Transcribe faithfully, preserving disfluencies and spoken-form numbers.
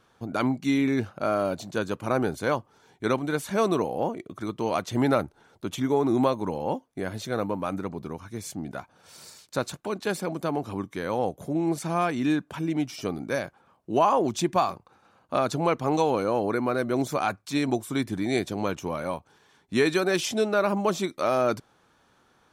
남길 아, 진짜 저 바라면서요. 여러분들의 사연으로 그리고 또 아, 재미난 또 즐거운 음악으로 예, 한 시간 한번 만들어 보도록 하겠습니다. 자, 첫 번째 사연부터 한번 가볼게요. 공사일팔님이 주셨는데 와우 지팡 아, 정말 반가워요. 오랜만에 명수 아찌 목소리 들으니 정말 좋아요. 예전에 쉬는 날 한 번씩 아,